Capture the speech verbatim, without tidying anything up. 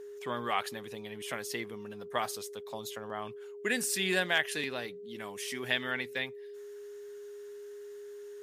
throwing rocks and everything, and he was trying to save him, and in the process, the clones turn around. We didn't see them actually, like, you know, shoot him or anything.